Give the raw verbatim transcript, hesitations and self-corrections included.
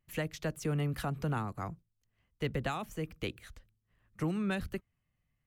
Pflegestationen im Kanton Aargau. Der Bedarf sei gedeckt. Darum möchte